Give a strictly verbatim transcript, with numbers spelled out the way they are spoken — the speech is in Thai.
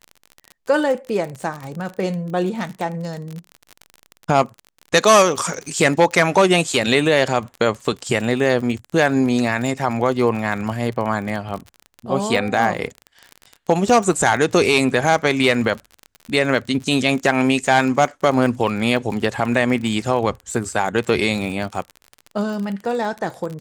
ก็เลยเปลี่ยนสายมาเป็นบริหารการเงินครับแต่ก็เขียนโปรแกรมก็ยังเขียนเรื่อยๆครับแบบฝึกเขียนเรื่อยๆมีเพื่อนมีงานให้ทำก็โยนงานมาให้ประมาณเนี้ยครับก็เขียนได้ผมไม่ชอบศึกษาด้วยตัวเองแต่ถ้าไปเรียนแบบเรียนแบบจริงๆจังๆมีการวัดประเมินผลเนี้ยผมจะทำได้ไม่ดีเท่าแบบศึกษาด้วยตัวเองอย่างเงี้ยครับเออมันก็แล้วแต่คน